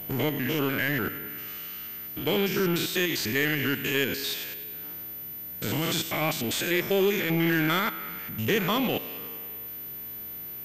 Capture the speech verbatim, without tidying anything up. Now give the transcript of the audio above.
Love never anger. Those are mistakes that damage your kids. As much as possible, stay holy, and when you're not, get humble.